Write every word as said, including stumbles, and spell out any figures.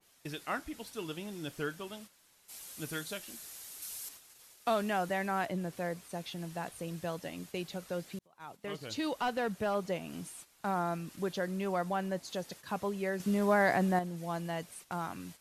is it? Aren't people still living in the third building, in the third section? Oh no, they're not in the third section of that same building. They took those people out. There's okay. two other buildings, um, which are newer. One that's just a couple years newer, and then one that's um,